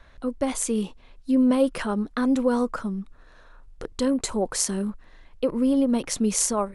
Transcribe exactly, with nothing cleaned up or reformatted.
"Oh, Bessie, you may come and welcome. But don't talk so. It really makes me sorry."